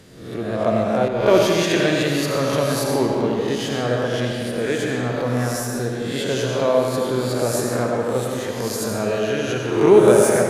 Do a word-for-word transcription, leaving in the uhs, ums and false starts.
pamiętają. To oczywiście będzie nieskończony spór polityczny, ale także i historyczny, natomiast myślę, że to, cytując klasyka, po prostu się Polsce należy, że próbę